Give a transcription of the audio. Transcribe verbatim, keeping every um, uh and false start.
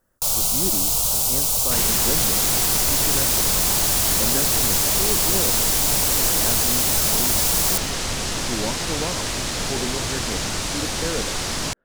For beauty, enhanced by embracing the supernatural and nurturing a pure joy that happens in peace. Who walks along, holding in her hand the key to paradise,